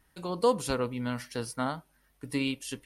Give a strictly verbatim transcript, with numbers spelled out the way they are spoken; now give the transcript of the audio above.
Czego dobrze robi mężczyzna, gdy jej przypisze